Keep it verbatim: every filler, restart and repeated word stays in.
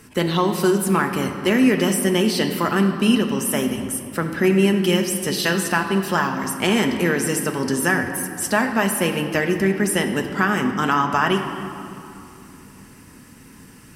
Then Whole Foods Market. They're your destination for unbeatable savings. From premium gifts to show-stopping flowers and irresistible desserts. Start by saving thirty-three percent with Prime on all body...